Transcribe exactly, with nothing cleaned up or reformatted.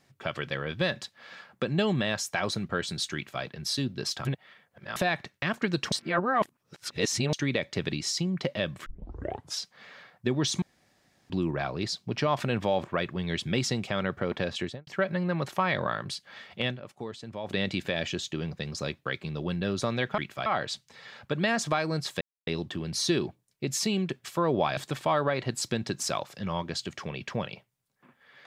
cover their event. But no mass thousand-person street fight ensued this time. In fact, after the street activities seemed to ebb. There were small blue rallies, which often involved right-wingers macing counter-protesters and threatening them with firearms, and, of course, involved anti-fascists doing things like breaking the windows on their street cars. But mass violence failed to ensue. It seemed, for a while, the far right had spent itself in August of twenty twenty.